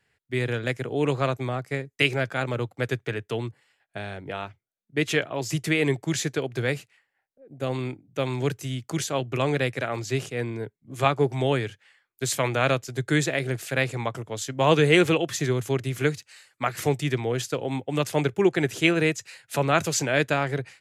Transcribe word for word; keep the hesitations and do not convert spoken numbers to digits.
weer uh, lekker oorlog aan het maken. Tegen elkaar, maar ook met het peloton. Uh, ja, een beetje als die twee in een koers zitten op de weg, dan, dan wordt die koers al belangrijker aan zich en uh, vaak ook mooier. Dus vandaar dat de keuze eigenlijk vrij gemakkelijk was. We hadden heel veel opties hoor, voor die vlucht, maar ik vond die de mooiste. Om, omdat Van der Poel ook in het geel reed. Van Aert was zijn uitdager.